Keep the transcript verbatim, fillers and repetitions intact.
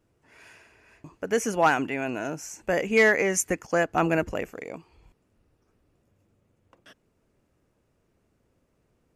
But this is why I'm doing this. But here is the clip I'm going to play for you.